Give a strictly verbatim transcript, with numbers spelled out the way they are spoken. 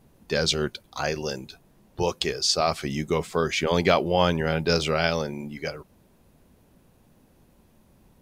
desert island book is. Safa, you go first. You only got one. You're on a desert island. You got to